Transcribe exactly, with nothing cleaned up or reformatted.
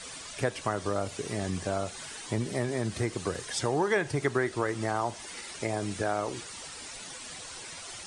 catch my breath and, uh, and, and, and take a break. So we're going to take a break right now. And uh,